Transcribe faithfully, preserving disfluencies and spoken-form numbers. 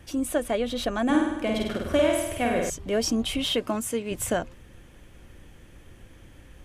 新色彩又是什么呢？根据 Cochlear Paris 流行趋势公司预测，